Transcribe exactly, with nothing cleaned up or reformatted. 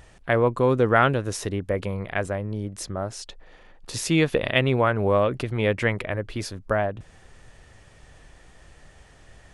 I will go the round of the city begging, as I needs must, to see if any one will give me a drink and a piece of bread.